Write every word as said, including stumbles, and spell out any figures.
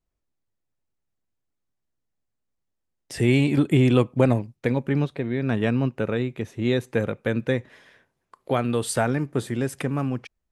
Sí, y lo, bueno, tengo primos que viven allá en Monterrey y que sí, este, de repente, cuando salen, pues sí les quema mucho.